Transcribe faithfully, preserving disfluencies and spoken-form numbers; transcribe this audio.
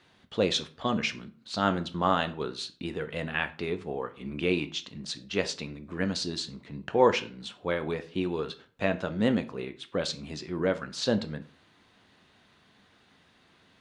place of punishment, Simon's mind was either inactive or engaged in suggesting the grimaces and contortions wherewith he was pantomimically expressing his irreverent sentiment.